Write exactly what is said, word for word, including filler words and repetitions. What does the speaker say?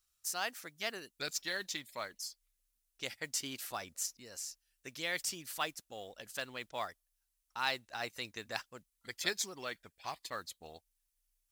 Side, forget it. That's guaranteed fights. Guaranteed fights, yes. The Guaranteed Fights Bowl at Fenway Park. I I think that that would... The kids would like the Pop-Tarts Bowl.